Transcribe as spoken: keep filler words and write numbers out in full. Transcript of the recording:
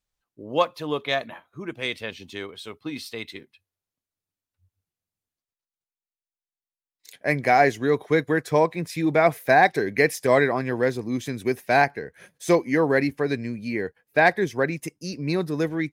what to look at and who to pay attention to. So please stay tuned. And guys, real quick, we're talking to you about Factor. Get started on your resolutions with Factor. So you're ready for the new year. Factor's ready to eat meal delivery